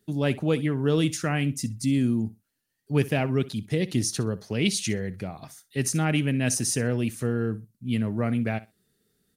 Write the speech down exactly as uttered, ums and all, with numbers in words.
like what you're really trying to do with that rookie pick is to replace Jared Goff. It's not even necessarily for, you know, running back